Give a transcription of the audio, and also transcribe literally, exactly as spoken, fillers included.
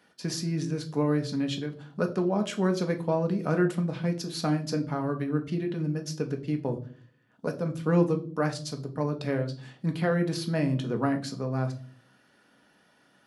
To seize this glorious initiative, let the watchwords of equality uttered from the heights of science and power be repeated in the midst of the people. Let them thrill the breasts of the proletaires and carry dismay into the ranks of the last.